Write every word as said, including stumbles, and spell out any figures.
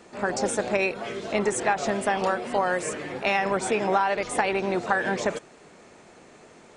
Participate in discussions on workforce, and we're seeing a lot of exciting new partnerships.